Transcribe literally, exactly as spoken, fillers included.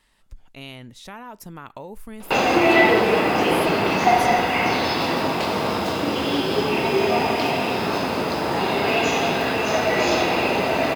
And shout out to my old friends.